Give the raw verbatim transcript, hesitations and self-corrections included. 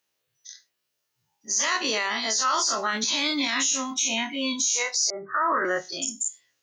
Zappia has also won ten national championships in powerlifting,